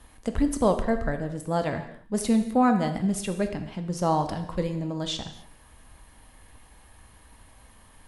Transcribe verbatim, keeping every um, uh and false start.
The principal purport of his letter was to inform them that Mister Wickham had resolved on quitting the militia.